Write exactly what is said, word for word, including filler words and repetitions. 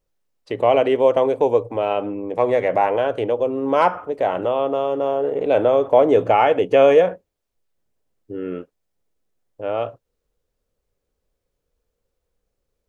Chỉ có là đi vô trong cái khu vực mà ừm, Phong Nha Kẻ Bàng á thì nó còn mát, với cả nó nó nó ý là nó có nhiều cái để chơi á. Ừ. Đó.